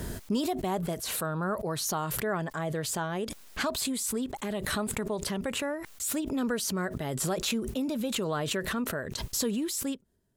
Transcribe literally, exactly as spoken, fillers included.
Need a bed that's firmer or softer on either side? Helps you sleep at a comfortable temperature? Sleep Number smart beds let you individualize your comfort, so you sleep